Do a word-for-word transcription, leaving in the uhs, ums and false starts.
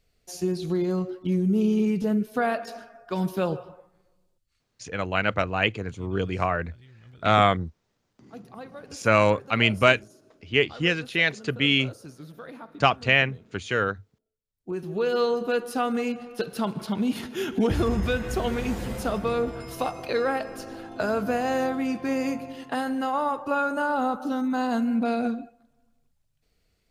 This is real. You needn't fret. Go on, Phil. It's in a lineup I like, and it's really hard. Um, I, I so, I mean, but he, he has a chance to be top ten for sure. With Wilbur, Tommy, Tom, Tommy, Wilbur, Tommy, Tubbo, Fuckerette, a very big and not blown up Lamambo.